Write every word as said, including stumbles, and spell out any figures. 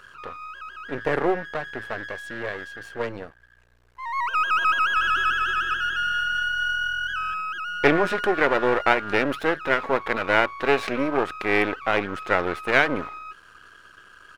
interrumpa tu fantasía y su sueño. El músico y grabador Ike Dempster trajo a Canadá tres libros que él ha ilustrado este año.